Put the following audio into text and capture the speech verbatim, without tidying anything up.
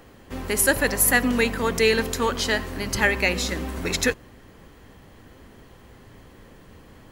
They suffered a seven-week ordeal of torture and interrogation, which took